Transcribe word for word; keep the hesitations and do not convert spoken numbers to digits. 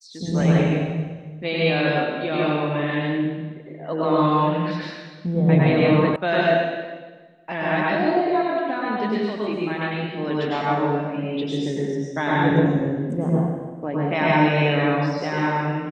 It's just like being a young woman alone. Yeah. I feel, but uh, I feel like I have found difficulty finding people to travel with me just as friends, yeah. like family or almost down.